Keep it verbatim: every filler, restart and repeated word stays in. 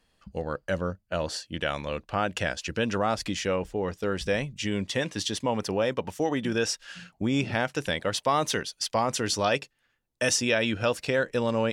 or wherever else you download podcasts. Your Ben Joravsky Show for Thursday, June tenth, is just moments away. But before we do this, we have to thank our sponsors. Sponsors like S E I U Healthcare, Illinois